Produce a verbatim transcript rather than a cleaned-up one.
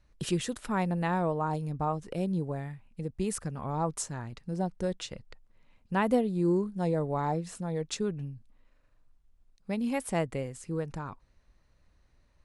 If you should find an arrow lying about anywhere, in the piskun or outside, do not touch it, neither you, nor your wives, nor your children. When he had said this, he went out.